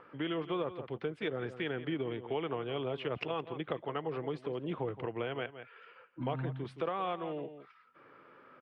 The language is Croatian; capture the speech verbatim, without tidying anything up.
bili još dodatno potencirani s tim Embiidovim kolenom, jel? Znači Atlantu nikako ne možemo isto od njihove probleme maknuti u stranu.